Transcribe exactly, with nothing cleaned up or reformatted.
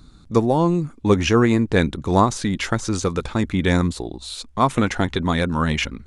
The long, luxuriant and glossy tresses of the Typee damsels often attracted my admiration.